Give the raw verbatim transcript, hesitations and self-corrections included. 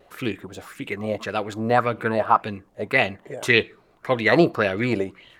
fluke. It was a freak of nature. That was never going to happen again yeah. to probably any player, really.